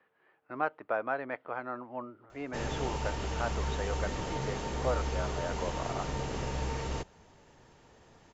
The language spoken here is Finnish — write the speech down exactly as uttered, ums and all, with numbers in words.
No Matti-Päi Marimekkohan on mun viimeinen sulkaisu hatussa, joka piti korkealla ja kovaa.